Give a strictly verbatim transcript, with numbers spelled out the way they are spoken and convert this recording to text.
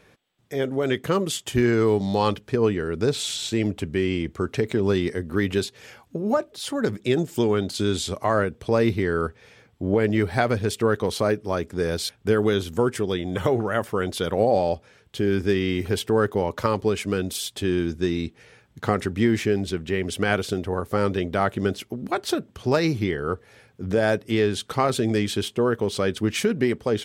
And when it comes to Montpelier, this seemed to be particularly egregious. What sort of influences are at play here when you have a historical site like this? There was virtually no reference at all to the historical accomplishments, to the contributions of James Madison to our founding documents. What's at play here that is causing these historical sites, which should be a place